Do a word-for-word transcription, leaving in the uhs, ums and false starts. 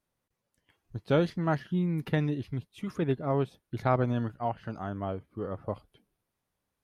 Mit solchen Maschinen kenne ich mich zufällig aus, ich habe nämlich auch schon einmal für erfocht.